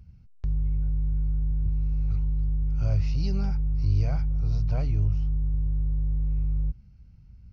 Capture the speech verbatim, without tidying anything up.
афина я сдаюсь